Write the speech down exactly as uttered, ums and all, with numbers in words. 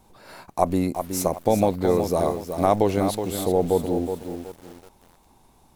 aby, aby sa pomodlil za náboženskú slobodu,